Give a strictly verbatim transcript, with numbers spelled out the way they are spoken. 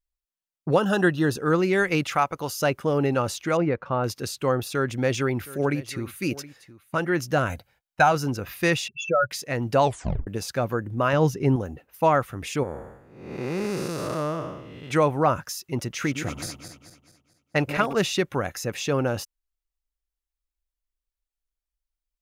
one hundred years earlier, a tropical cyclone in Australia caused a storm surge measuring forty-two feet. Hundreds died. Thousands of fish, sharks, and dolphins were discovered miles inland, far from shore. Drove rocks into tree trunks. And countless shipwrecks have shown us